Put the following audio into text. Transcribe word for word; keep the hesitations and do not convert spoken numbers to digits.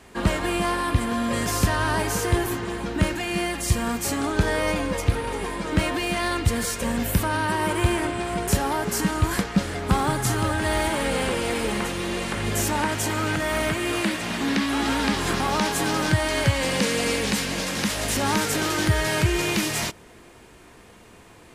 Maybe I'm indecisive, maybe it's all too late. Maybe I'm just done fighting. It's all too, all too late. It's all too late. Mm, all too late. It's all too late.